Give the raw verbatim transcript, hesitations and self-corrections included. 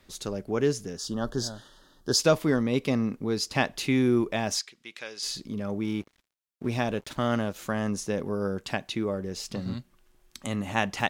to like, what is this? You know, because yeah. the stuff we were making was tattoo-esque because, you know, we we had a ton of friends that were tattoo artists and mm-hmm. and had ta-